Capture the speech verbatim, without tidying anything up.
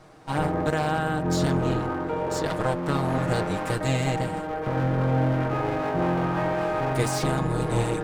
Abbracciami se avrò paura di cadere, che siamo in